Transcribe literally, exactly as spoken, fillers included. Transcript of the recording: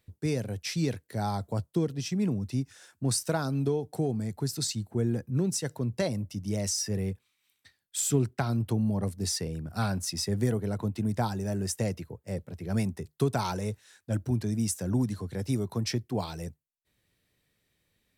per circa quattordici minuti, mostrando come questo sequel non si accontenti di essere soltanto un more of the same. Anzi, se è vero che la continuità a livello estetico è praticamente totale, dal punto di vista ludico, creativo e concettuale